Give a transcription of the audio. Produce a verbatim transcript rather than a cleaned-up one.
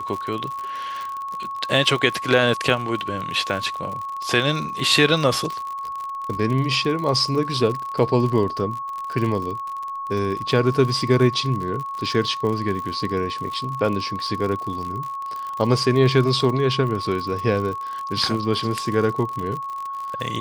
kokuyordu. En çok etkileyen etken buydu benim işten çıkmam. Senin iş yerin nasıl? Benim iş yerim aslında güzel. Kapalı bir ortam. Klimalı. Ee, içeride tabii sigara içilmiyor. Dışarı çıkmamız gerekiyor sigara içmek için. Ben de çünkü sigara kullanıyorum. Ama senin yaşadığın sorunu yaşamıyoruz o yüzden. Yani üstümüz başımız sigara kokmuyor.